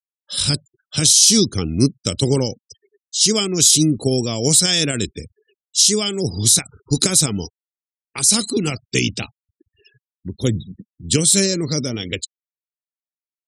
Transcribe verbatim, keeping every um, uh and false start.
はちしゅうかん塗ったところ、シワの進行が抑えられて、シワの深さも浅くなっていた。これ、女性の方なんか